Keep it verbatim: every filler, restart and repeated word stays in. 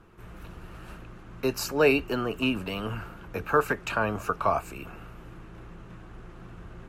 It's late in the evening, a perfect time for coffee.